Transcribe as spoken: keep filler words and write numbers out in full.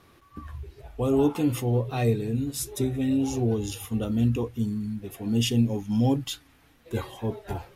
While working for Ireland, Stevens was fundamental in the formation of Mod the Hoople.